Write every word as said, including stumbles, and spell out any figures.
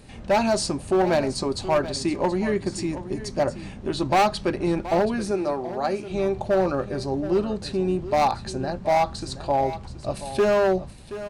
That has some formatting, so it's hard to see. Over here you can see it's better. There's a box, but in always in the right-hand corner is a little teeny box, and that box is called a fill